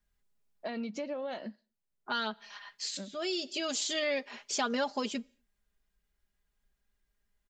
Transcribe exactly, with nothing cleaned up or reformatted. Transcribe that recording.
嗯，你接着问。啊，嗯所以就是小苗回去